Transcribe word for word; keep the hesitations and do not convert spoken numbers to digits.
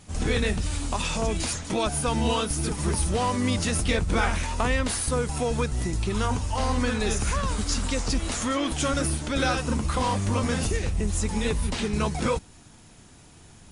Finish. I hope but some monstrous want me just get back. I am so forward thinking I'm ominous, but you get your thrills trying to spill out them compliments. Insignificant, I'm built